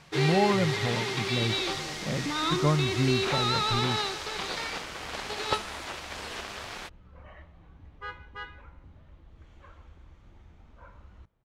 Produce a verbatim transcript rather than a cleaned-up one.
More importantly, uh, the guns used by your police.